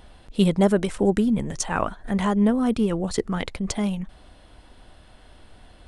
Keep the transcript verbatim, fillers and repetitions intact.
He had never before been in the tower, and had no idea what it might contain.